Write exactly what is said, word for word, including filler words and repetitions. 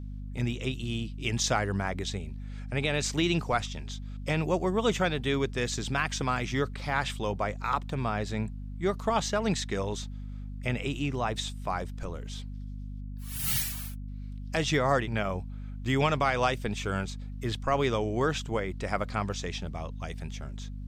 in the A E Insider magazine. And again, it's leading questions. And what we're really trying to do with this is maximize your cash flow by optimizing your cross-selling skills and A E Life's five pillars. As you already know, do you want to buy life insurance is probably the worst way to have a conversation about life insurance.